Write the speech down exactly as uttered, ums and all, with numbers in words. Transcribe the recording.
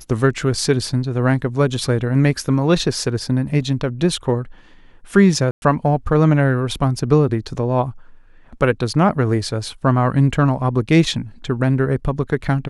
the virtuous citizen to the rank of legislator and makes the malicious citizen an agent of discord, frees us from all preliminary responsibility to the law, but it does not release us from our internal obligation to render a public account of